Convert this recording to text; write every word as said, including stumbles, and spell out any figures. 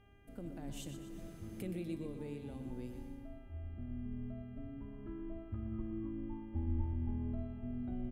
Compassion can really go a very long way.